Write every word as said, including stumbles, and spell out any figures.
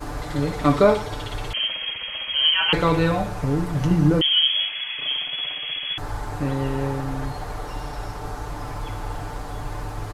Oui. Encore. Accordéon. Oui, vive la... Et...